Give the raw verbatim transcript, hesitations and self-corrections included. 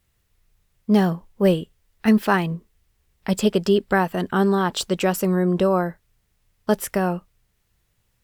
No, wait, I'm fine. I take a deep breath and unlatch the dressing room door. Let's go.